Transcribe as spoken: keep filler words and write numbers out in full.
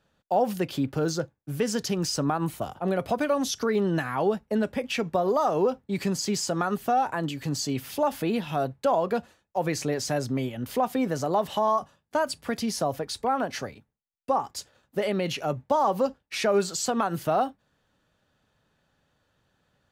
of the Keepers visiting Samantha. I'm going to pop it on screen now. In the picture below, you can see Samantha and you can see Fluffy, her dog. Obviously, it says me and Fluffy. There's a love heart. That's pretty self-explanatory. But the image above shows Samantha